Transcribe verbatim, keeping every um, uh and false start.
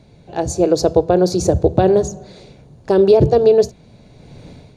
hacia los zapopanos y zapopanas, cambiar también nuestra